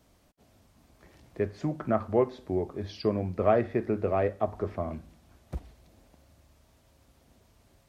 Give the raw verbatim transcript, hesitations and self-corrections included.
Der Zug nach Wolfsburg ist schon um dreiviertel drei abgefahren